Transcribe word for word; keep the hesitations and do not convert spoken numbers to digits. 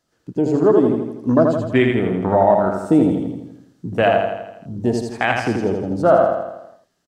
But there's a really much bigger, broader theme that this passage opens up.